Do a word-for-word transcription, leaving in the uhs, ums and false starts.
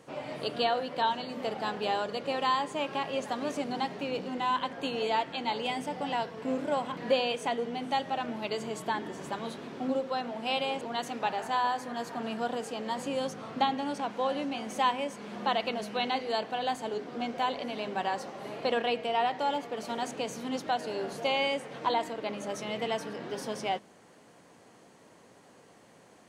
Queda ubicado en el intercambiador de Quebrada Seca y estamos haciendo una, activi una actividad en alianza con la Cruz Roja de salud mental para mujeres gestantes. Estamos un grupo de mujeres, unas embarazadas, unas con hijos recién nacidos, dándonos apoyo y mensajes para que nos puedan ayudar para la salud mental en el embarazo. Pero reiterar a todas las personas que este es un espacio de ustedes, a las organizaciones de la so- de sociedad.